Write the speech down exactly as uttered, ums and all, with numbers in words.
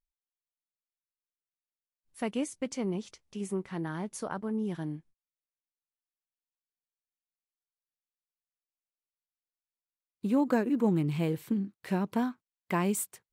Vergiss bitte nicht, diesen Kanal zu abonnieren. Yoga-Übungen helfen, Körper, Geist